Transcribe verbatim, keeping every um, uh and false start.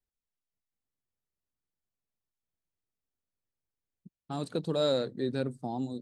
हाँ, उसका थोड़ा इधर फॉर्म